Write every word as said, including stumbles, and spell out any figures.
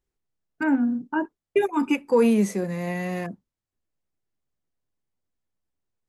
うん。あ、今は結構いいですよね。